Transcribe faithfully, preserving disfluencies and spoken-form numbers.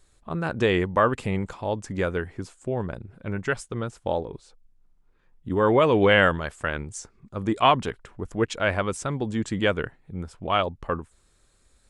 On that day Barbicane called together his foremen and addressed them as follows. "You are well aware, my friends, of the object with which I have assembled you together in this wild part of